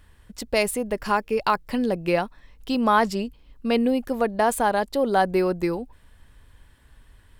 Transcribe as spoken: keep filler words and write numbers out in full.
ਚ ਪੈਸੇ ਦਿਖਾ ਕੇ ਆਖਣ ਲੱਗਿਆ ਕੀ ਮਾਂ ਜੀ, ਮੈਨੂੰ ਇਕ ਵੱਡਾ ਸਾਰਾ ਝੋਲਾ ਦਿਓ ਦਿਓ.